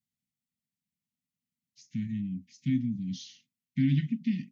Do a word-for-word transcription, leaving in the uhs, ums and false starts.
Estoy, estoy dudoso. Pero yo creo que